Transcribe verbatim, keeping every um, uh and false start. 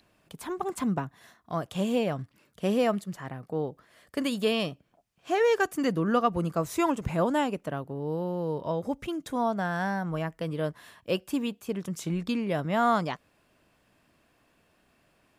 찬방찬방. 어, 개헤엄. 개헤엄 좀 잘하고. 근데 이게 해외 같은 데 놀러가 보니까 수영을 좀 배워놔야겠더라고. 어, 호핑 투어나 뭐 약간 이런 액티비티를 좀 즐기려면 약